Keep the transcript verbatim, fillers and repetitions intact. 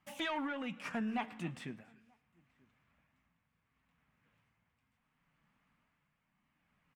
feel really connected to them.